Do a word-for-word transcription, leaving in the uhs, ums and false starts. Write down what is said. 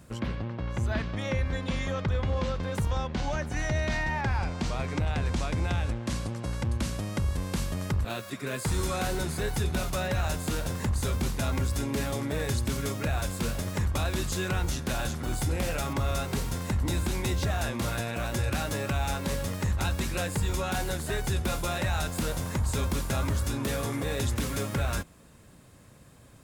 Забей на нее, ты молод и свободен. Погнали, погнали. А ты красивая, но все тебя боятся. Все потому, что не умеешь ты влюбляться. По вечерам читаешь грустные романы, не замечай мои раны, раны, раны. А ты красивая, но все тебя боятся. Все потому, что не умеешь ты влюбляться.